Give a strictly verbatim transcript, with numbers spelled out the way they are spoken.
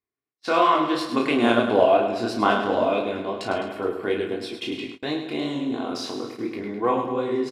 So I'm just looking at a blog. This is my blog, and no time for creative and strategic thinking, uh, select weekend roadways.